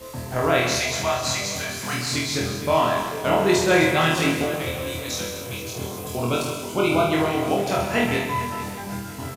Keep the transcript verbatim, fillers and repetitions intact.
Parade six one six two three six seven five. And on this day in nineteen forty, tournament, twenty-one-year-old Walter Hagen